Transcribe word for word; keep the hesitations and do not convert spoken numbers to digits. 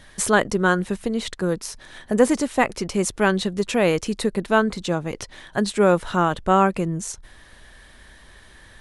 slight demand for finished goods, and as it affected his branch of the trade he took advantage of it and drove hard bargains.